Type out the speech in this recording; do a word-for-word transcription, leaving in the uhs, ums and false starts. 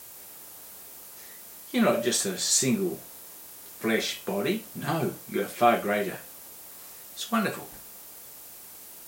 You're not just a single flesh body. No, you're far greater. It's wonderful.